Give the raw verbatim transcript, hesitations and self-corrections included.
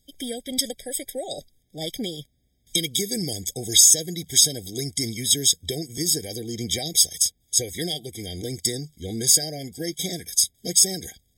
might be open to the perfect role, like me. In a given month, over seventy percent of LinkedIn users don't visit other leading job sites. So if you're not looking on LinkedIn, you'll miss out on great candidates, like Sandra.